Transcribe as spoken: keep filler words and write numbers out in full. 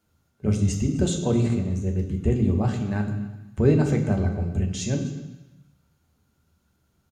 Los distintos orígenes del epitelio vaginal pueden afectar la comprensión